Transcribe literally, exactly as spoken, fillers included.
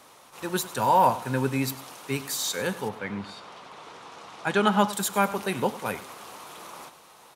It was dark, and there were these big circle things. I don't know how to describe what they looked like.